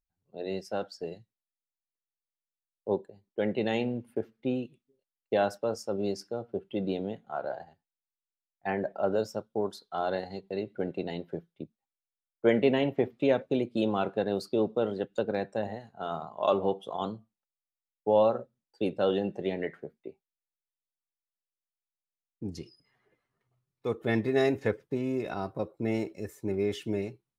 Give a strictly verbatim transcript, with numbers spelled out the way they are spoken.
मेरे हिसाब से ओके ट्वेंटी नाइन फिफ्टी के आसपास अभी इसका फिफ्टी डी एम ए आ रहा है एंड अदर सपोर्ट्स आ रहे हैं करीब twenty nine fifty. Twenty nine fifty आपके लिए की मार्कर है, उसके ऊपर जब तक रहता है all hopes on for three thousand three hundred fifty. जी, तो ट्वेंटी नाइन फिफ्टी आप अपने इस निवेश में